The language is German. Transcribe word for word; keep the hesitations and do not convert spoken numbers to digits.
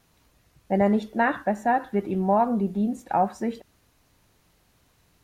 Wenn er nicht nachbessert, wird ihm morgen die Dienstaufsicht